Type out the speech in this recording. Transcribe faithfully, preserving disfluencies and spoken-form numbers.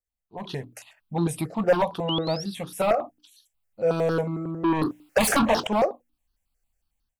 Ok. Bon, mais c'était cool d'avoir ton avis sur ça. Euh, Est-ce que pour toi,